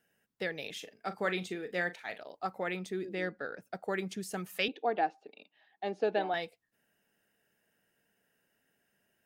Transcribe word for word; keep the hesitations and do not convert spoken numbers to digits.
their nation, according to their title, according to their birth, according to some fate or destiny. And so then, like,